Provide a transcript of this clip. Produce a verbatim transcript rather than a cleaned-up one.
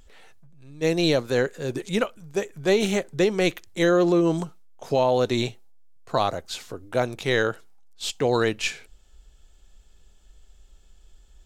many of their, uh, you know, they they, ha- they make heirloom quality products for gun care, storage.